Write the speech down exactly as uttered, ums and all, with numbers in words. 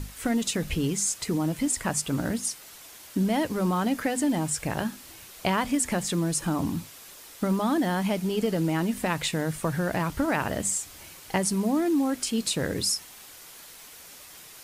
furniture piece to one of his customers, met Romana Krzeneska at his customer's home. Romana had needed a manufacturer for her apparatus as more and more teachers